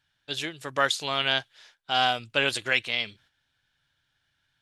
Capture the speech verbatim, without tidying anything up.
I was rooting for Barcelona, um, but it was a great game.